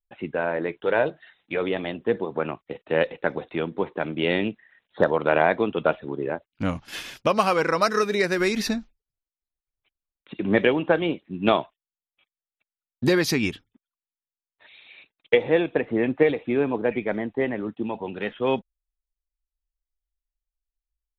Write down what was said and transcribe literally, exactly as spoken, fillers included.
cita electoral y obviamente, pues bueno, este, esta cuestión pues también se abordará con total seguridad. No. Vamos a ver, ¿Román Rodríguez debe irse? ¿Me pregunta a mí? No. ¿Debe seguir? Es el presidente elegido democráticamente en el último Congreso